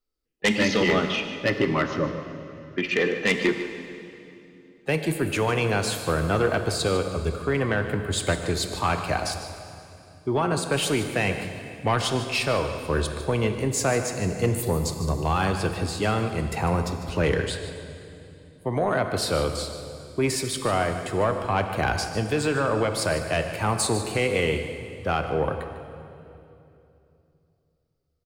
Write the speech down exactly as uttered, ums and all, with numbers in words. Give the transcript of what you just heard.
Thank you Thank so you. much. Thank you, Marshall. Appreciate it. Thank you. Thank you for joining us for another episode of the Korean American Perspectives podcast. We want to especially thank Marshall Cho for his poignant insights and influence on the lives of his young and talented players. For more episodes, please subscribe to our podcast and visit our website at council k a dot org.